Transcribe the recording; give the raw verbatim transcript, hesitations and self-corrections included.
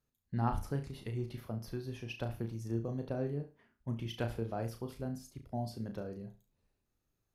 Nachträglich erhielt die französische Staffel die Silbermedaille und die Staffel Weißrusslands die Bronzemedaille.